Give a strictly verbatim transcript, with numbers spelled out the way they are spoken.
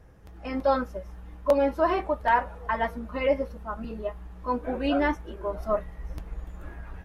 Entonces, comenzó a ejecutar a las mujeres de su familia, concubinas y consortes.